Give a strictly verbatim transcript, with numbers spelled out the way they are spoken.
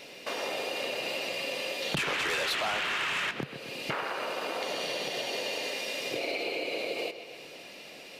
two one three, that's fine.